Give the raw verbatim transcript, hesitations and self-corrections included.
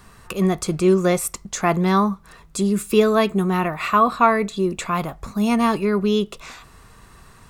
in the to-do list treadmill? Do you feel like no matter how hard you try to plan out your week,